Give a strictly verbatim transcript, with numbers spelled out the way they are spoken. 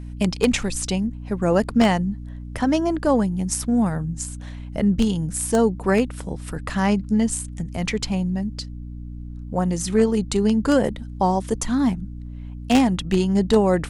and interesting, heroic men coming and going in swarms, and being so grateful for kindness and entertainment. One is really doing good all the time, and being adored